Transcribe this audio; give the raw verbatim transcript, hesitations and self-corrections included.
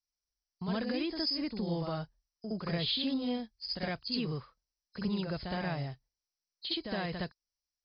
Маргарита Светлова. Укрощение строптивых. Книга вторая. Читай так.